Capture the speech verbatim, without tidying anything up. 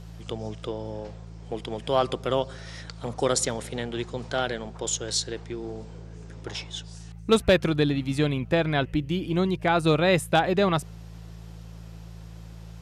molto molto molto molto alto, però ancora stiamo finendo di contare, non posso essere più, più preciso. Lo spettro delle divisioni interne al P D in ogni caso resta ed è una